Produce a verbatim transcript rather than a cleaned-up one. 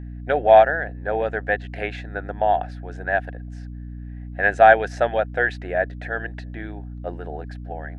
No water and no other vegetation than the moss was in evidence, and as I was somewhat thirsty, I determined to do a little exploring.